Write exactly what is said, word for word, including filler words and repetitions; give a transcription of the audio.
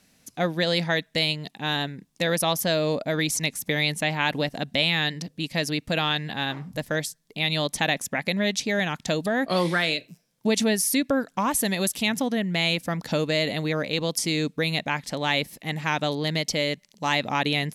a really hard thing. Um, there was also a recent experience I had with a band because we put on um, the first annual TEDx Breckenridge here in October. Oh, right. Which was super awesome. It was canceled in May from COVID, and we were able to bring it back to life and have a limited live audience